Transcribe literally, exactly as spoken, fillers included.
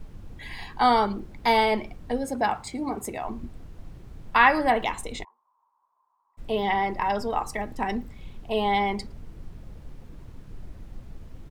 um, and it was about two months ago. I was at a gas station, and I was with Oscar at the time, and